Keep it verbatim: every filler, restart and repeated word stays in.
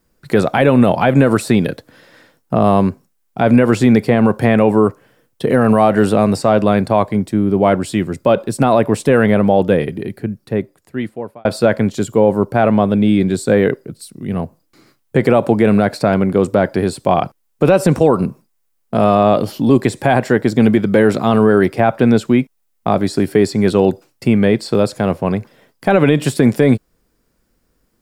because I don't know. I've never seen it. Um, I've never seen the camera pan over to Aaron Rodgers on the sideline talking to the wide receivers, but it's not like we're staring at him all day. It, it could take three, four, five seconds, just go over, pat him on the knee, and just say, "It's you know, pick it up, we'll get him next time," and goes back to his spot. But that's important. Uh, Lucas Patrick is going to be the Bears' honorary captain this week, obviously facing his old teammates, so that's kind of funny. Kind of an interesting thing.